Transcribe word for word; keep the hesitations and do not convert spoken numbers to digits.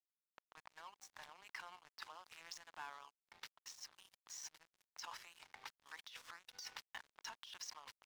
with notes that only come with twelve years in a barrel. Sweet, smooth toffee, rich fruit, and a touch of smoke.